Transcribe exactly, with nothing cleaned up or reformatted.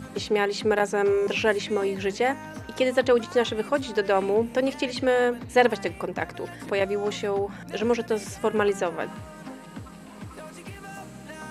Śmialiśmy razem, drżeliśmy o ich życie i kiedy zaczęły dzieci nasze wychodzić do domu, to nie chcieliśmy zerwać tego kontaktu. Pojawiło się, że może to sformalizować.